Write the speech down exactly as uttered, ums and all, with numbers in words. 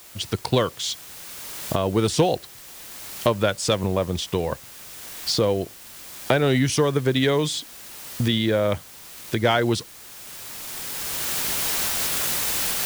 the clerks uh, with assault of that seven eleven store. So, I don't know, you saw the videos. The, uh, the guy was